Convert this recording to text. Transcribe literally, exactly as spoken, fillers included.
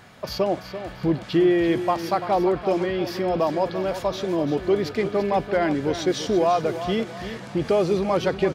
Porque passar calor também em cima da moto não é fácil não. O motor esquentando na perna e você suado aqui, então às vezes uma jaqueta